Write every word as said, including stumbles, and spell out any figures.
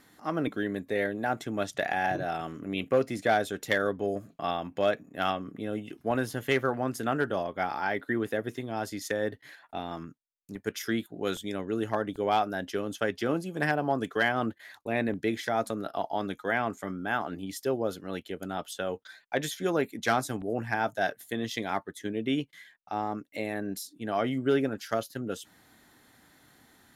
I'm in agreement there. Not too much to add. Um, I mean, both these guys are terrible. Um, but um, you know, you- one is a favorite, one's an underdog. I, I agree with everything Ozzy said. Um, Patrick was, you know, really hard to go out in that Jones fight. Jones even had him on the ground, landing big shots on the uh, on the ground from Mountain. He still wasn't really giving up. So I just feel like Johnson won't have that finishing opportunity. Um, and you know, are you really going to trust him to